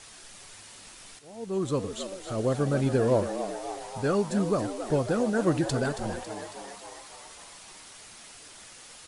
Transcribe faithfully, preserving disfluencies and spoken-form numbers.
All those others, however many there are, they'll do well, but they'll never get to that point.